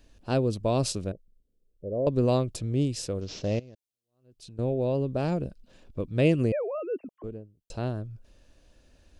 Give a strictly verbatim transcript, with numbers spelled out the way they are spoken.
I was boss of it. It all belonged to me, so to say, and I wanted to know all about it. But mainly I wanted to put in the time.